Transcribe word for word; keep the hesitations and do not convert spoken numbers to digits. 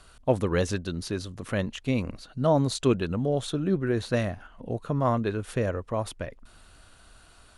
Of the residences of the French kings, none stood in a more salubrious air, or commanded a fairer prospect.